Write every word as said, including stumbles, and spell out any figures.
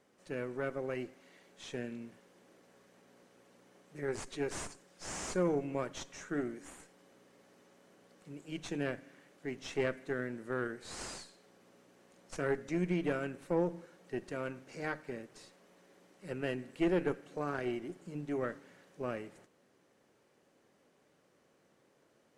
uh, revelation, there's just so much truth in each and every chapter and verse. It's our duty to unfold it, to unpack it, and then get it applied into our life.